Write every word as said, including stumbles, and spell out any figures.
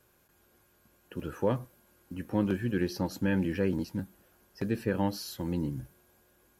Toutefois, du point de vue de l'essence même du jaïnisme, ces différences sont minimes.